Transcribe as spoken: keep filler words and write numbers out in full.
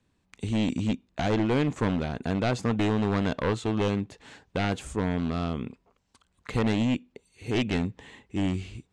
he he I learned from that, and that's not the only one. I also learned that from um, Kenneth Hagin. He